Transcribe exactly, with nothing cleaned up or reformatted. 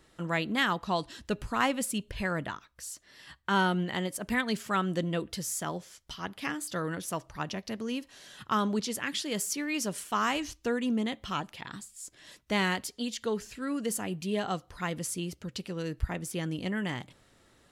right now called The Privacy Paradox. Um, and it's apparently from the Note to Self podcast or Note to Self project, I believe, um, which is actually a series of five thirty-minute podcasts that each go through this idea of privacy, particularly privacy on the internet.